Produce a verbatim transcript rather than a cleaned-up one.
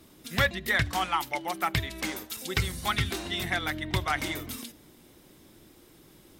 Where the girl call lamp, Bobo started to feel with him funny looking hair like a cover heel.